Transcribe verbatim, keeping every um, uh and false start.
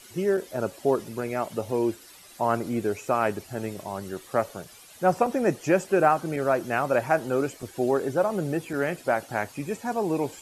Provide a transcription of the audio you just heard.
here and a port to bring out the hose on either side, depending on your preference. Now, something that just stood out to me right now that I hadn't noticed before is that on the Mister Ranch backpacks, you just have a little